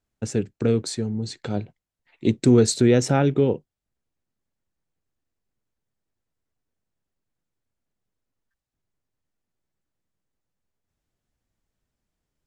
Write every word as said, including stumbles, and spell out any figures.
hacer producción musical. ¿Y tú estudias algo?